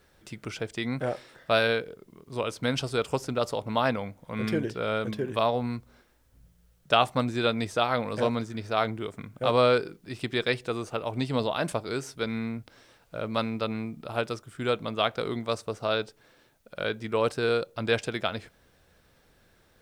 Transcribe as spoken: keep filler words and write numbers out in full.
Politik beschäftigen, ja. weil so als Mensch hast du ja trotzdem dazu auch eine Meinung. Und natürlich, äh, natürlich. Warum darf man sie dann nicht sagen oder ja. soll man sie nicht sagen dürfen? Ja. Aber ich gebe dir recht, dass es halt auch nicht immer so einfach ist, wenn äh, man dann halt das Gefühl hat, man sagt da irgendwas, was halt äh, die Leute an der Stelle gar nicht